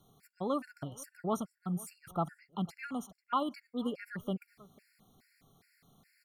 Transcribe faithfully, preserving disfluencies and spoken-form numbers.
all over the place. It wasn't undiscovered, and to be honest, I'd really ever think